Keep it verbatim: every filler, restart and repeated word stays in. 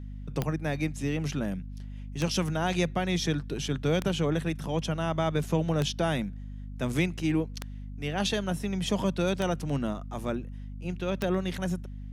התוכנית נהגים צעירים שלהם. יש עכשיו נהג יפני של, של טויוטה שהולך להתחרות שנה הבאה בפורמולה שתיים. אתה מבין? כאילו, נראה שהם מנסים למשוך את טויוטה לתמונה, אבל אם טויוטה לא נכנסת...